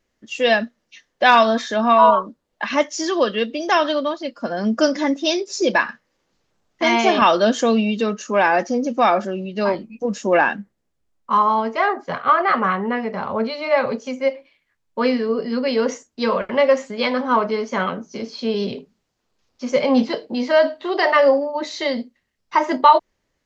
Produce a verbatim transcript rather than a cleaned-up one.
去到的时候，还其实我觉得冰钓这个东西可能更看天气吧，天气哎，好的时候鱼就出来了，天气不好的时候鱼就不出来。哦，这样子啊，哦，那蛮那个的。我就觉得我其实我如如果有时有那个时间的话，我就想就去，就是哎，你住你说租的那个屋是它是包。